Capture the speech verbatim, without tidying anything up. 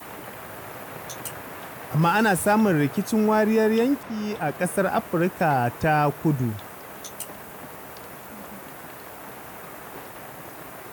Amma ana samun rikicin wariyar yanki a ƙasar Afirka ta Kudu.